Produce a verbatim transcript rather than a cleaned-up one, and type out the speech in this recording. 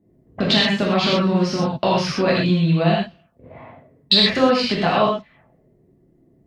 to często wasze rozmowy są oschłe i niemiłe, że ktoś pyta o